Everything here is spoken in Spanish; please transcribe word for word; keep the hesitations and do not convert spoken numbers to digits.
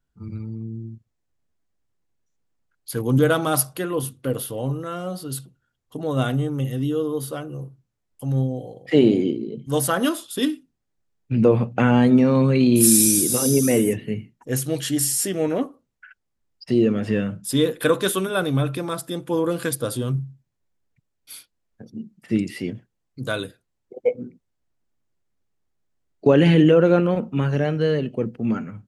Mm, según yo era más que los personas, es como de año y medio, dos años, como Sí, dos años, ¿sí? dos años y dos años y medio, sí. Es muchísimo, ¿no? Sí, demasiado. Sí, creo que son el animal que más tiempo dura en gestación. Sí, sí. Dale. ¿Cuál es el órgano más grande del cuerpo humano?